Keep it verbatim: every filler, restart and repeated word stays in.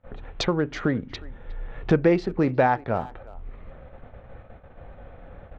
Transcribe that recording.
to retreat, to basically back up.